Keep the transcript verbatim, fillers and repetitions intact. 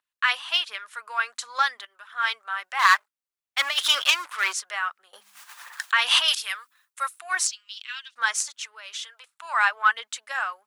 I hate him for going to London behind my back and making inquiries about me. I hate him for forcing me out of my situation before I wanted to go.